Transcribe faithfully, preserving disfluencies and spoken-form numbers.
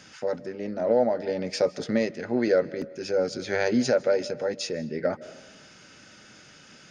Fordi linna loomakliinik sattus meedia huviorbiiti seoses ühe isepäise patsiendiga.